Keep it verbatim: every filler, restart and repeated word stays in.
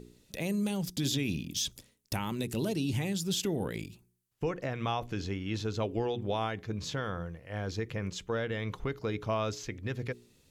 and mouth disease. Tom Nicoletti has the story. Foot and mouth disease is a worldwide concern as it can spread and quickly cause significant